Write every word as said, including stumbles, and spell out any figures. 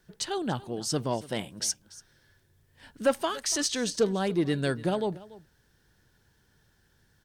toe knuckles of all things. The Fox sisters delighted in their gullible